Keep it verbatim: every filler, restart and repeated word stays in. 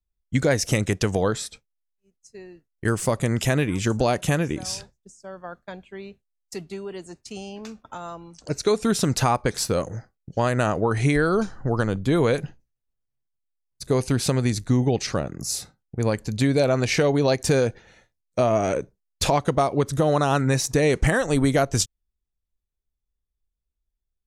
You guys can't get divorced. To you're fucking Kennedys. You're black Kennedys. To serve our country, to do it as a team. Um, Let's go through some topics, though. Why not? We're here. We're going to do it. Let's go through some of these Google trends. We like to do that on the show. We like to uh, talk about what's going on this day. Apparently, we got this